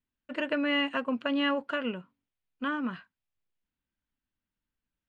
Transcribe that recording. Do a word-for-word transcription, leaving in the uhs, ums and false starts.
Yo creo que me acompañe a buscarlo, nada más.